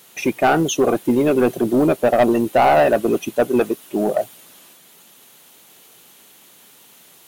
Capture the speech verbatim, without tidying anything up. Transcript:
Chicane sul rettilineo delle tribune per rallentare la velocità delle vetture.